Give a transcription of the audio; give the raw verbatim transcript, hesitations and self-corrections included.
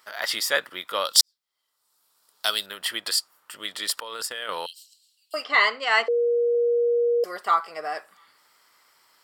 as you said, we got. I mean, should we just should we do spoilers here, or we can? Yeah, I think we're talking about.